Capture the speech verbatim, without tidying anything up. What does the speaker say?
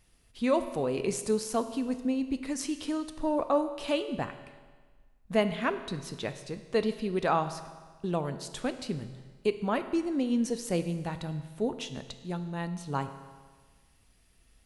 Hiofoy is still sulky with me because he killed poor old Caneback. Then Hampton suggested that if he would ask Lawrence Twentyman, it might be the means of saving that unfortunate young man's life.